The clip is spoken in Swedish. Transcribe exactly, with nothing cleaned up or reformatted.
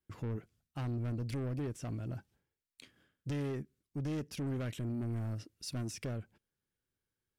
människor använder droger i ett samhälle. Det, och det tror ju verkligen många svenskar